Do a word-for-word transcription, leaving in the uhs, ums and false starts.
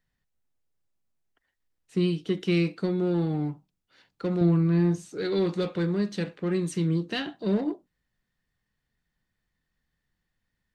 Sí, que quede como, como unas, eh, o la podemos echar por encimita o